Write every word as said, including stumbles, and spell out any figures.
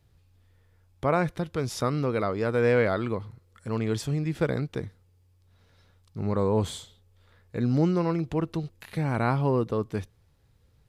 Para de estar pensando que la vida te debe algo. El universo es indiferente. Número dos. El mundo no le importa un carajo de todo,